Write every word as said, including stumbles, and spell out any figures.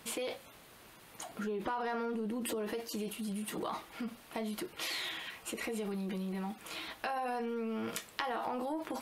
C'est... J'ai pas vraiment de doute sur le fait qu'ils étudient du tout, hein. Pas du tout. C'est très ironique bien évidemment. Euh, alors en gros pour